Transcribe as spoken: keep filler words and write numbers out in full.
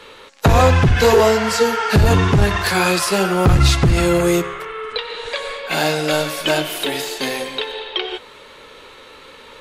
All the ones who heard my cries and watched me weep, I love everything.